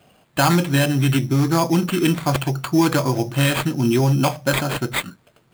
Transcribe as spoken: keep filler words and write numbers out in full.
Damit werden wir die Bürger und die Infrastruktur der Europäischen Union noch besser schützen.